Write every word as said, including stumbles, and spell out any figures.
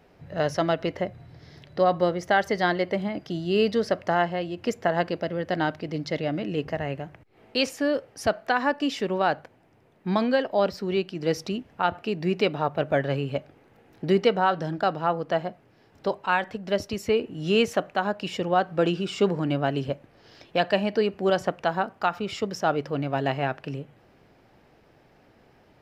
समर्पित है। तो अब विस्तार से जान लेते हैं कि ये जो सप्ताह है ये किस तरह के परिवर्तन आपकी दिनचर्या में लेकर आएगा। इस सप्ताह की शुरुआत मंगल और सूर्य की दृष्टि आपके द्वितीय भाव पर पड़ रही है। द्वितीय भाव धन का भाव होता है, तो आर्थिक दृष्टि से ये सप्ताह की शुरुआत बड़ी ही शुभ होने वाली है, या कहें तो ये पूरा सप्ताह काफ़ी शुभ साबित होने वाला है आपके लिए।